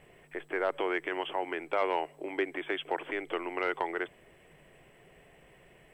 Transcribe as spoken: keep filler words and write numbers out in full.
este dato de que hemos aumentado un veintiséis por ciento el número de congresos